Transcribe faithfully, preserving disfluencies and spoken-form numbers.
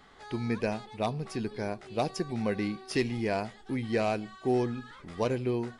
Tummida, రామచిలుక, రాచగుమ్మడి, Cheliya, ఉయ్యాల్, coal, వరలు,